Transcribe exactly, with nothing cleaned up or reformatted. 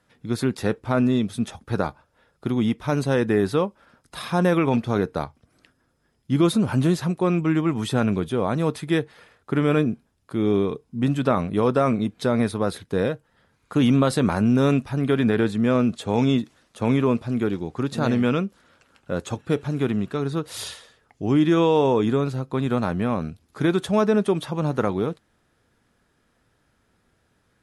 이것을 재판이 무슨 적폐다. 그리고 이 판사에 대해서 탄핵을 검토하겠다. 이것은 완전히 삼권 분립을 무시하는 거죠. 아니 어떻게 그러면은 그 민주당 여당 입장에서 봤을 때 그 입맛에 맞는 판결이 내려지면 정의 정의로운 판결이고 그렇지 네. 않으면은 적폐 판결입니까? 그래서 오히려 이런 사건이 일어나면 그래도 청와대는 좀 차분하더라고요.